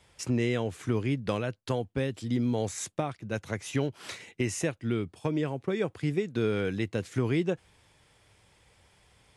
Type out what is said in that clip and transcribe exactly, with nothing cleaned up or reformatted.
Disney en Floride, dans la tempête, l'immense parc d'attractions est certes le premier employeur privé de l'État de Floride.